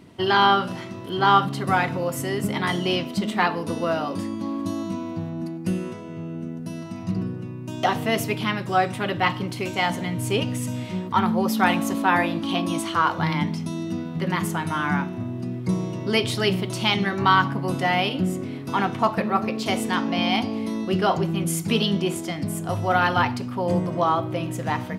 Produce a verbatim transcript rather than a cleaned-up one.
Love, love to ride horses, and I live to travel the world. I first became a globetrotter back in two thousand six on a horse riding safari in Kenya's heartland, the Masai Mara. Literally for ten remarkable days on a pocket rocket chestnut mare, we got within spitting distance of what I like to call the wild things of Africa.